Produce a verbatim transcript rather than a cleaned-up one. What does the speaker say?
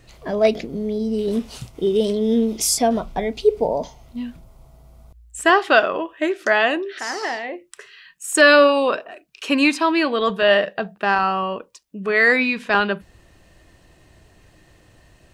I like meeting, meeting some other people. Yeah. Sappho, hey friend. Hi. So can you tell me a little bit about where you found a